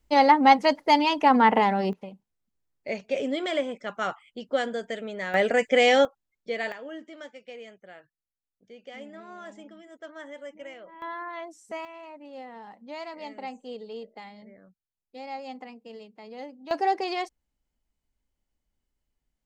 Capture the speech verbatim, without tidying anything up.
Yo las maestras te tenían que amarrar, ¿oíste? Es que, y no, y me les escapaba. Y cuando terminaba el recreo, yo era la última que quería entrar. Yo dije, ay, no, cinco Mm. minutos más de recreo. No, en serio. Yo era bien En tranquilita. ¿eh? serio. Yo era bien tranquilita. Yo, yo creo que yo